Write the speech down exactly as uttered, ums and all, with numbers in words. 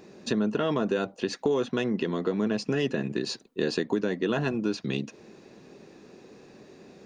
Läksime Draamateatris koos mängima ka mõnes näidendis ja see kuidagi lähendas meid.